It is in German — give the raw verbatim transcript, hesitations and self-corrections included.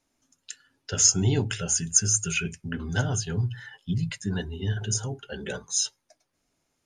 Das neoklassizistische Gymnasium liegt in der Nähe des Haupteingangs.